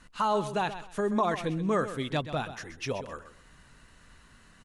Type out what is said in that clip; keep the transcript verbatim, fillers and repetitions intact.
How's that for Martin Murphy, the Bantry jobber?